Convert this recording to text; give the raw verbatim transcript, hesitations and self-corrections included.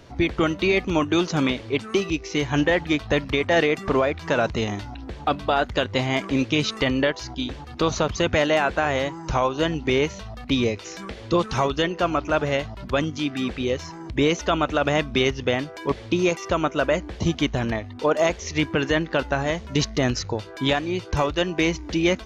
P twenty eight modules हमें अस्सी gig से हंड्रेड गिग तक डेटा रेट प्रोवाइड कराते हैं। अब बात करते हैं इनके स्टैंडर्ड्स की। तो सबसे पहले आता है थाउजेंड बेस टी एक्स। तो थाउजेंड का मतलब है one G B P S, base का मतलब है बेस बैंड और टी एक्स का मतलब है थिक इथरनेट और एक्स रिप्रेजेंट करता है डिस्टेंस को, यानी थाउजेंड बेस टी एक्स